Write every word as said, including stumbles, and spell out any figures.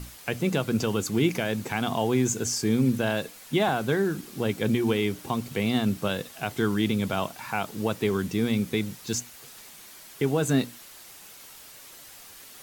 I think up until this week, I'd kind of always assumed that, yeah, they're like a new wave punk band. But after reading about how what they were doing, they just, it wasn't,